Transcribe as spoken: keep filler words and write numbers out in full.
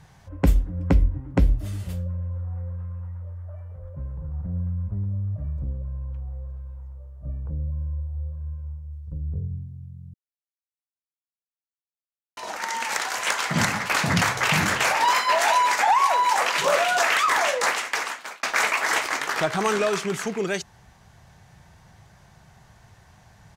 Da kann man, glaube ich, mit Fug und Recht